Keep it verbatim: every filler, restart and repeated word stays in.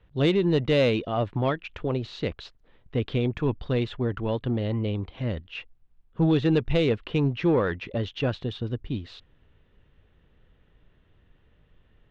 Late in the day of March twenty-sixth, they came to a place where dwelt a man named Hedge, who was in the pay of King George as Justice of the Peace.